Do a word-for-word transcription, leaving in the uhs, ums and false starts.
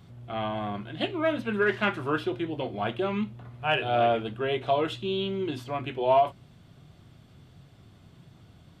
Um, and Hit and Run has been very controversial. People don't like him. I didn't uh, like the gray color scheme is throwing people off.